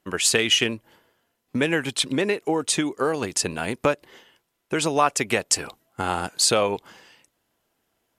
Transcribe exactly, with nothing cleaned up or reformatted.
conversation minute or two, minute or two early tonight, but there's a lot to get to. Uh, so